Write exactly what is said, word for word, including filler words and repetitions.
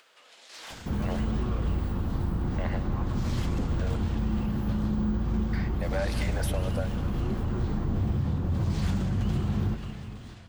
Hı hı. Evet. Ya belki yine sonradan